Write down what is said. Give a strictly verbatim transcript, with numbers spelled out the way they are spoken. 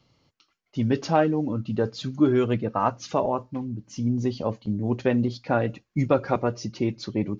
Die Mitteilung und die dazugehörige Ratsverordnung beziehen sich auf die Notwendigkeit, Überkapazität zu reduzieren.